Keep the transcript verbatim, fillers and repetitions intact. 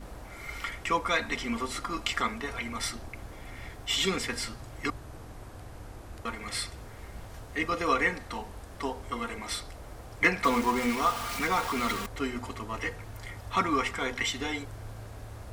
教会歴に基づく機関であります。非純節よく呼ばれます。英語ではレントと呼ばれます。レントの語源は長くなるという言葉で、春が控えて次第に